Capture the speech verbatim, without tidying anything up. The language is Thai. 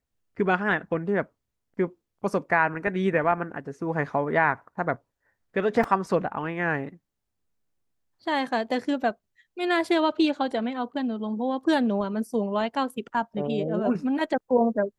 คือบางครั้งเนี่ยคนที่แบบคือประสบการณ์มันก็ดีแต่ว่ามันอาจจะสู้ใครเขายากถ้าแบบคือต้องใช้ความสดอะเอาง่ายใช่ค่ะแต่คือแบบไม่น่าเชื่อว่าพี่เขาจะไม่เอาเพื่อนหนูลงเพราะว่าเพื่อนหนูอ่ะมันสูงร้อยเก้าสิบอัพๆโอ้เลยพี่แล้วแบบยมันน่าจะโกงแต่